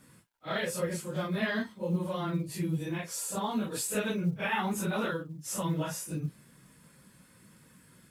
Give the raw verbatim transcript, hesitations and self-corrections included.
Alright, so I guess we're done there. We'll move on to the next song, number seven, Bounce, another song less than